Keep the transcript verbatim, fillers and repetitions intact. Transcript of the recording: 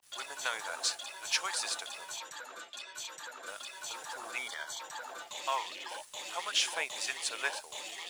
Women know that. The choicest of them. The, the little leader. Oh, how much fame is in so little?